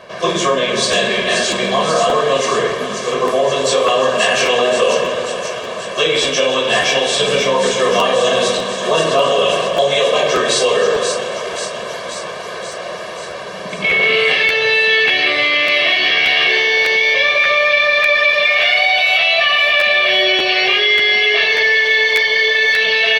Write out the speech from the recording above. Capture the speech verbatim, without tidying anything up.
Please remain standing as we honor our country with the performance of our national anthem. Ladies and gentlemen, National Symphony Orchestra violinist Glenn Donlin on the electric slurs.